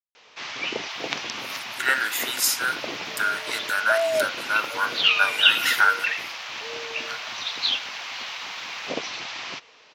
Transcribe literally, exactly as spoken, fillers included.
Il est le fils de Yedana Isabella von Bayerichshagen.